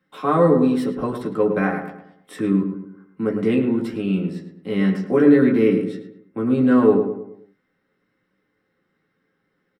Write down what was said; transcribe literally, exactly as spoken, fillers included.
How are we supposed to go back to mundane routines and ordinary days when we know